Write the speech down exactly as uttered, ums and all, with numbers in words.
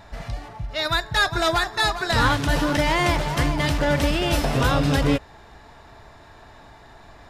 ஏ வண்டாப்ல வண்டாப்ல மாமதுரை அண்ணன் கொடி மாமதி